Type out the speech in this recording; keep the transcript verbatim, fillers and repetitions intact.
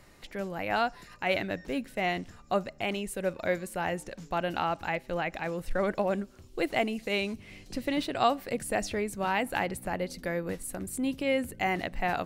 extra layer. I am a big fan of any sort of oversized button up. I feel like I will throw it on with anything. To finish it off, accessories wise, I decided to go with some sneakers and a pair of